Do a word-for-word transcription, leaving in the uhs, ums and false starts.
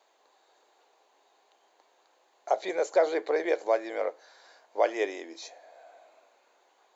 афина скажи привет владимир валерьевич